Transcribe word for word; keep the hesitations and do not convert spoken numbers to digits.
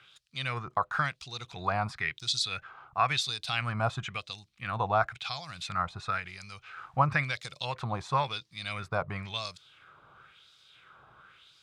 you know, our current political landscape. This is a obviously a timely message about the, you know, the lack of tolerance in our society. And the one thing that could ultimately solve it, you know, is that being love.